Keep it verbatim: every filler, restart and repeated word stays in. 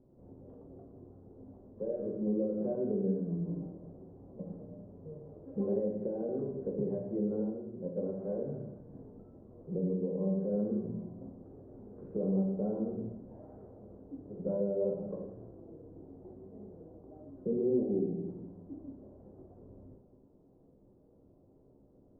Saya harus mulakan dengan menaikkan keprihatinan masyarakat dan mendoakan keselamatan serta seluruh